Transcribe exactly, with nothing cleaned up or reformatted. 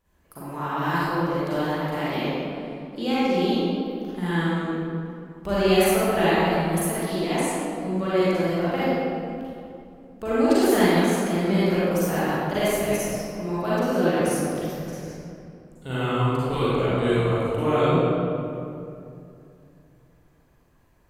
como abajo de toda la calle, y allí um, podías comprar en unas taquillas un boleto de papel. Por muchos años el metro costaba tres pesos. ¿Como cuántos dólares son tres pesos? Uh, un tipo de cambio actual.